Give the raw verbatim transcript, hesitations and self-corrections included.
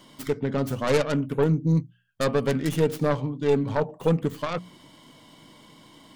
Es gibt eine ganze Reihe an Gründen, aber wenn ich jetzt nach dem Hauptgrund gefragt